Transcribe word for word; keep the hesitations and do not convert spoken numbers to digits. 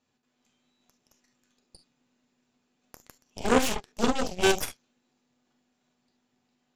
ежик и медведь.